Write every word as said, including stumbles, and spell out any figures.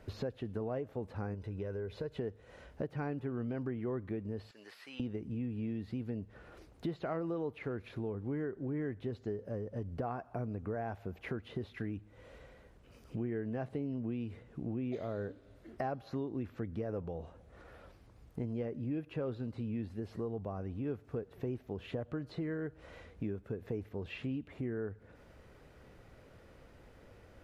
such a delightful time together, such a, a time to remember your goodness and to see that you use even just our little church, Lord. We're we're just a, a, a dot on the graph of church history. We are nothing. We we are absolutely forgettable. And yet you have chosen to use this little body. You have put faithful shepherds here. You have put faithful sheep here.